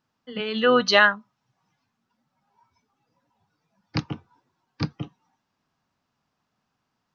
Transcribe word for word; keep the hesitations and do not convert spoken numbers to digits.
Aleluya.